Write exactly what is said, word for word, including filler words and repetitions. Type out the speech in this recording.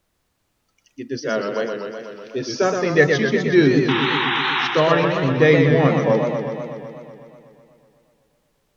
Get this out of the way. It's something that you can do starting from day one, folks.